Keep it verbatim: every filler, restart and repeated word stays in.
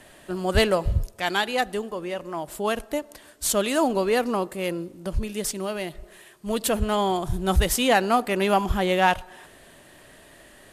El modelo Canarias de un gobierno fuerte, sólido, un gobierno que en dos mil diecinueve muchos no, nos decían, ¿no?, que no íbamos a llegar